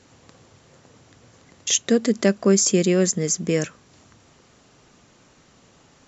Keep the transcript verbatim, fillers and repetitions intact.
что ты такой серьезный сбер